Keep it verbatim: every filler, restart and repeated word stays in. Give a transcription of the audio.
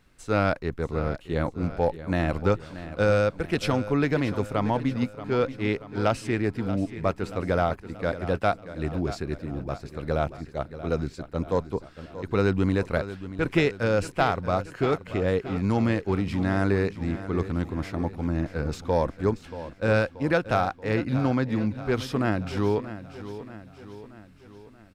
e per chi è un po' nerd, eh, perché c'è un collegamento fra Moby Dick e la serie tivù Battlestar Galactica, in realtà le due serie tivù Battlestar Galactica, quella del settantotto e quella del duemilatré, perché eh, Starbuck, che è il nome originale di quello che noi conosciamo come eh, Scorpio, eh, in realtà è il nome di un personaggio